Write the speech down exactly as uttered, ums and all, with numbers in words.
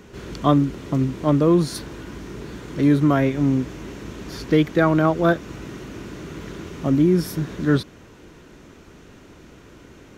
On on on those, I use my um, stake down outlet. On these, there's